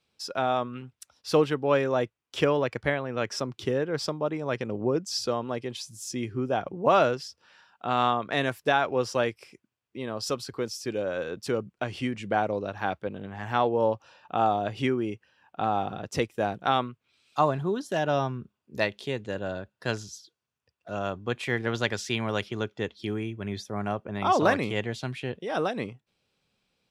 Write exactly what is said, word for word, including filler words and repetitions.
um, Soulja Boy like kill like apparently like some kid or somebody like in the woods. So I'm like interested to see who that was, um, and if that was like, you know, subsequent to the to a, a huge battle that happened, and how will uh, Huey uh, take that. Um, oh, and who was that? Um, that kid that uh, cause uh, Butcher. There was like a scene where like he looked at Huey when he was throwing up, and then he oh, saw Lenny. a kid or some shit. Yeah, Lenny.